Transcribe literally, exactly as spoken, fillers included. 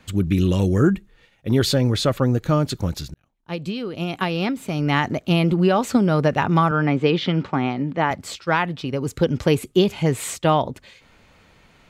would be lowered. And you're saying we're suffering the consequences now. I do. And I am saying that. And we also know that that modernization plan, that strategy that was put in place, it has stalled.